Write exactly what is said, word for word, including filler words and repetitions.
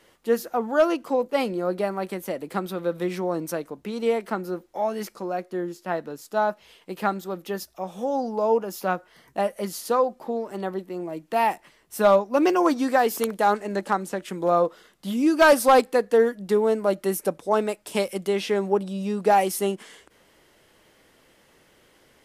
just a really cool thing. You know, again, like I said, it comes with a visual encyclopedia. It comes with all this collector's type of stuff. It comes with just a whole load of stuff that is so cool and everything like that. So, let me know what you guys think down in the comment section below. Do you guys like that they're doing, like, this deployment kit edition? What do you guys think?